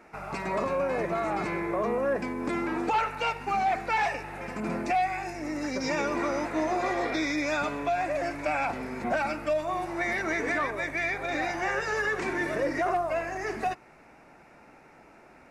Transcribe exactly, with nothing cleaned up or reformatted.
Porque puede ser que algún día pesa tanto mi vida.